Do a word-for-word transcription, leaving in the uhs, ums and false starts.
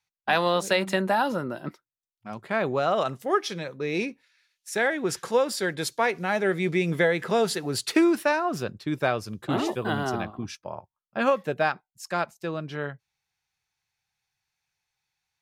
I will say ten thousand then. Okay, well, unfortunately, Sari was closer, despite neither of you being very close. It was two thousand. two thousand koosh oh. filaments in a koosh ball. I hope that that, Scott Stillinger,